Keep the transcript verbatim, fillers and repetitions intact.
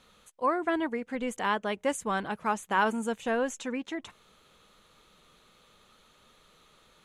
Or run a reproduced ad like this one across thousands of shows to reach your target.